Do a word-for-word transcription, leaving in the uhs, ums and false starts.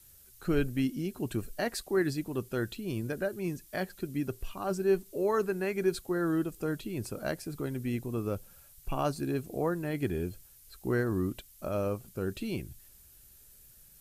could be equal to, if x squared is equal to thirteen, that, that means x could be the positive or the negative square root of thirteen. So x is going to be equal to the positive or negative square root of thirteen.